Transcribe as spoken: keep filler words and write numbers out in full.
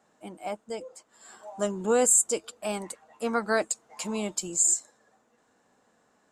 in ethnic, linguistic, and immigrant communities.